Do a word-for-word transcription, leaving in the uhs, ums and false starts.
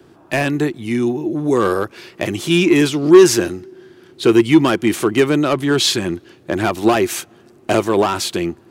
and you were, and he is risen so that you might be forgiven of your sin and have life everlasting